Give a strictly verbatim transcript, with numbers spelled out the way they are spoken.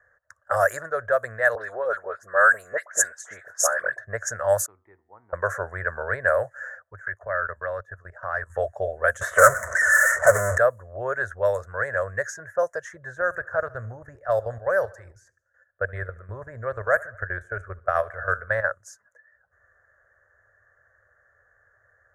Uh, even though dubbing Natalie Wood was Marni Nixon's chief assignment, Nixon also did one number for Rita Moreno, which required a relatively high vocal register. Having dubbed Wood as well as Moreno, Nixon felt that she deserved a cut of the movie album royalties, but neither the movie nor the record producers would bow to her demands.